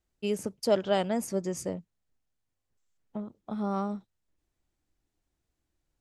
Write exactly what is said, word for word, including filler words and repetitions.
ये सब चल रहा है ना इस वजह से। अ, हाँ।